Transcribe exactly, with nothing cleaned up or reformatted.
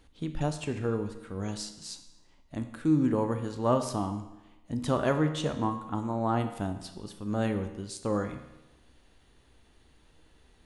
He pestered her with caresses and cooed over his love song until every chipmunk on the line fence was familiar with his story.